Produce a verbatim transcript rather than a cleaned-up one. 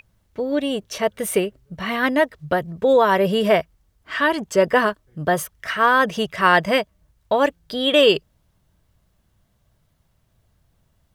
पूरी छत से भयानक बदबू आ रही है। हर जगह बस खाद ही खाद है और कीड़े।